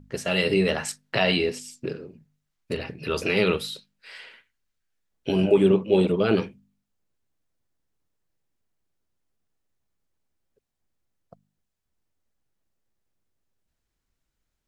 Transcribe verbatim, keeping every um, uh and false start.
que sale así de las calles de, de, la- de los negros, un muy, ur- muy urbano.